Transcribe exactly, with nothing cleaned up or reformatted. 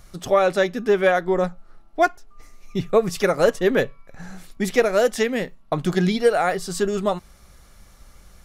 så tror jeg altså ikke, det er det værd, gutter. What? Jo, vi skal da redde Timme. Vi skal da redde Timme. Om du kan lide det eller ej, så ser det ud som om